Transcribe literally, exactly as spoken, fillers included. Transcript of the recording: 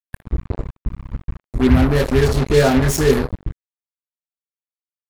मान लीजिए अखिलेश जी के आने से